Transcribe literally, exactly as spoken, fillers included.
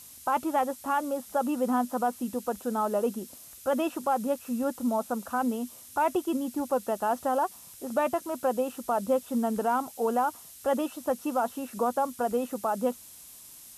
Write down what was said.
Party Rajasthan में सभी विधानसभा सीटों पर चुनाव लड़ेगी। प्रदेश उपाध्यक्ष यूथ मौसम खान ने पार्टी की नीतियों पर प्रकाश डाला। इस बैठक में प्रदेश उपाध्यक्ष नंदराम ओला, प्रदेश सचिव आशीष गौतम, प्रदेश उपाध्यक्ष